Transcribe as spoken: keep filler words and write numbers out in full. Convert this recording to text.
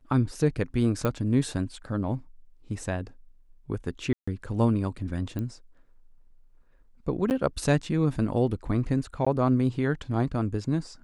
"I'm sick at being such a nuisance, Colonel," he said, with the cheery colonial conventions. "But would it upset you if an old acquaintance called on me here tonight on business